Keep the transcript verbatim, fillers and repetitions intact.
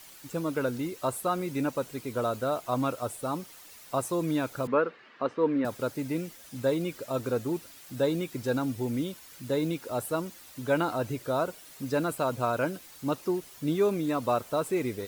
ಮಾಧ್ಯಮಗಳಲ್ಲಿ ಅಸ್ಸಾಮಿ ದಿನಪತ್ರಿಕೆಗಳಾದ ಅಮರ್ ಅಸ್ಸಾಂ, ಅಸೋಮಿಯಾ ಖಬರ್, ಅಸೋಮಿಯಾ ಪ್ರತಿದಿನ್, ದೈನಿಕ್ ಅಗ್ರದೂತ್, ದೈನಿಕ್ ಜನಂಭೂಮಿ, ದೈನಿಕ್ ಅಸಮ್, ಗಣ ಅಧಿಕಾರ್, ಜನಸಾಧಾರಣ್ ಮತ್ತು ನಿಯೋಮಿಯಾ ಬಾರ್ತಾ ಸೇರಿವೆ.